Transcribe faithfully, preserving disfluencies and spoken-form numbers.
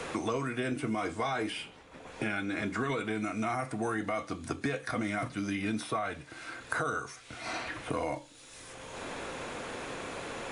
load it into my vise and, and drill it in and not have to worry about the, the bit coming out through the inside curve. So